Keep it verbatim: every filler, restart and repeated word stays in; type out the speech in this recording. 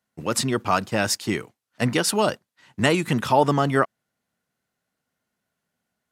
what's in your podcast queue. And guess what? Now you can call them on your